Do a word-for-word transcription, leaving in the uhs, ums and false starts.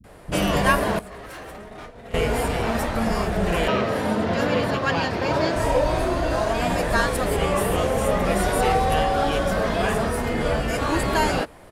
Esperamos. No sé cómo. Yo me hice varias veces, no me canso de